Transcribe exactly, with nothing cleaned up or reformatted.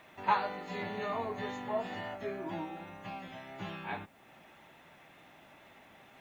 How did you know just what to do?